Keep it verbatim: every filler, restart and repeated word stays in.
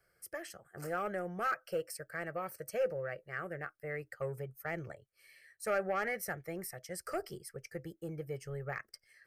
special. And we all know mock cakes are kind of off the table right now. They're not very COVID friendly. So I wanted something such as cookies, which could be individually wrapped.